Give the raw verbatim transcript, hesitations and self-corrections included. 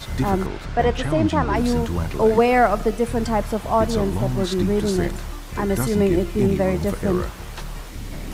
Um, but at the same time, are you aware of the different types of audience that will be reading it? I'm assuming it being very different.